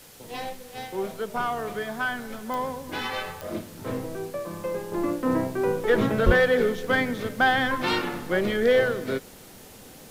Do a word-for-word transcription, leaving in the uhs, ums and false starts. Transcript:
Who's the power behind the mold? It's the lady who swings the band when you hear the